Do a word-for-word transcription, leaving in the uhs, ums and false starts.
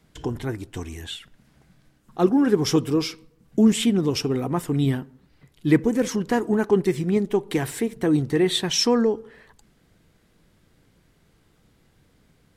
contradictorias. A algunos de vosotros, un sínodo sobre la Amazonía le puede resultar un acontecimiento que afecta o interesa solo